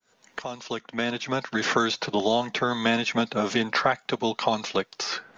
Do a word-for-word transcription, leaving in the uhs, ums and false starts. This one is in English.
Conflict management refers to the long-term management of intractable conflicts.